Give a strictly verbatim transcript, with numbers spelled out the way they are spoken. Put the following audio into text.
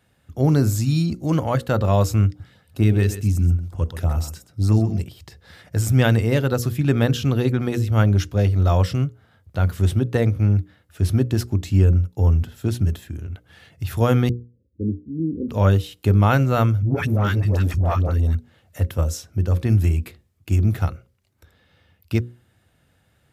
Ohne Sie, ohne euch da draußen, gäbe es diesen Podcast so nicht. Es ist mir eine Ehre, dass so viele Menschen regelmäßig meinen Gesprächen lauschen. Danke fürs Mitdenken, fürs Mitdiskutieren und fürs Mitfühlen. Ich freue mich, wenn ich Ihnen und euch gemeinsam mit meinen Interviewpartnerinnen etwas mit auf den Weg geben kann. Gebt